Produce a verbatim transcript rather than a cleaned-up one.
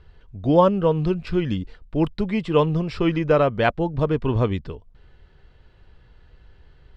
Goan রন্ধনশৈলী Portuguese রন্ধনশৈলী দ্বারা ব্যাপকভাবে প্রভাবিত।